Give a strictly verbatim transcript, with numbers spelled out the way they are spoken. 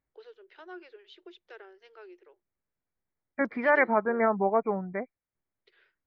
거기서 좀 편하게 좀 쉬고 싶다라는 생각이 들어. 그 비자를 받으면 뭐가 좋은데?